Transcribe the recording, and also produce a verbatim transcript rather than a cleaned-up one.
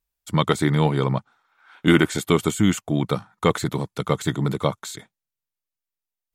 Magasiiniohjelma yhdeksästoista syyskuuta kaksituhattakaksikymmentäkaksi.